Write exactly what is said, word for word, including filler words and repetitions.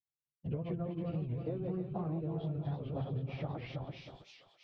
And don't you know, King, every body else in the town was about to shot, shot, shot, shot.